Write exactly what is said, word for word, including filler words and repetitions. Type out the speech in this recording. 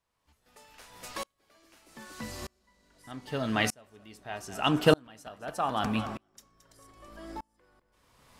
I'm killing myself with these passes. I'm killing myself. That's all on me.